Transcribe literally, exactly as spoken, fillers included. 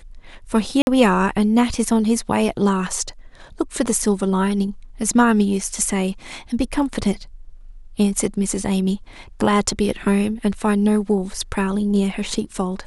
For here we are, and Nat is on his way at last. Look for the silver lining, as Mamma used to say, and be comforted," answered Missus Amy, glad to be at home and find no wolves prowling near her sheepfold.